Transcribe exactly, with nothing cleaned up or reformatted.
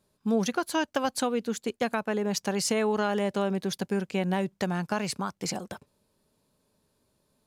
Muusikot soittavat sovitusti ja kapellimestari seurailee toimitusta pyrkien näyttämään karismaattiselta.